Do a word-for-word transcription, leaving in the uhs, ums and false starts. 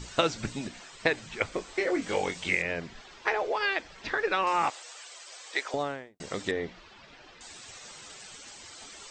husband had joke. Here we go again. I don't want. Turn it off. Decline. Okay.